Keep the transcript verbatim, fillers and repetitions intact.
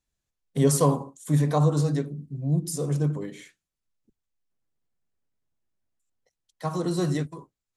E eu só fui ver Cavaleiro do Zodíaco muitos anos depois. Cavaleiro do Zodíaco.